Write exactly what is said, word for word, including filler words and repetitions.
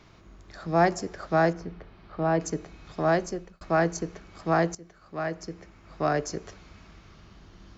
Хватит, хватит, хватит, хватит, хватит, хватит, хватит, хватит.